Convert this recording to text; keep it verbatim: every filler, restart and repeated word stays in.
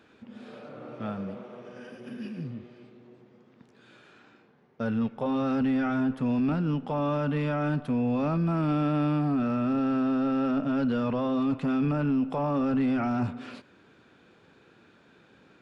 آمين. القارعة ما القارعة وما أدراك ما القارعة